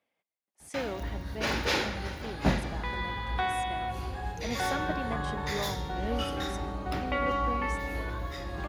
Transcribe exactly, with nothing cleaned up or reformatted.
Cyril had very tender feelings about the length of his snout, and if somebody mentioned long noses, he would look very sad.